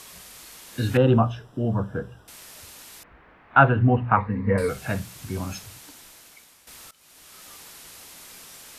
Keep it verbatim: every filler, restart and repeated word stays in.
is very much overfoot, as is most Papua New Guinea tin, to be honest.